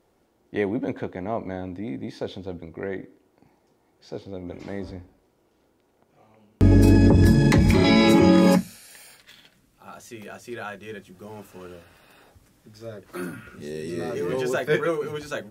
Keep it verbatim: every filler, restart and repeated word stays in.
Yeah, we've been cooking up, man. These, these sessions have been great. These sessions have been amazing. I see. I see the idea that you're going for, though. Exactly. Yeah, yeah. It was just like real. It was just like.